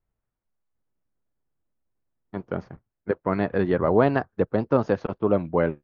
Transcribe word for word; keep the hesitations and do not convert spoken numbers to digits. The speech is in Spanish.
Entonces, le pones el hierbabuena, después entonces eso tú lo envuelves.